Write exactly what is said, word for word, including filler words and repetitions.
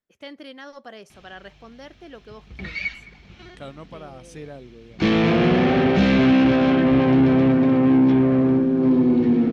Está entrenado para eso, para responderte lo que vos quieras. Claro, no para eh... hacer algo, digamos.